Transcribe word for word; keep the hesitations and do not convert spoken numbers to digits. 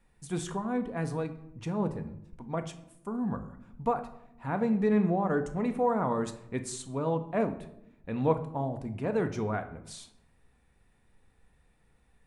It's described as like gelatin, but much firmer. But having been in water twenty-four hours, it swelled out and looked altogether gelatinous.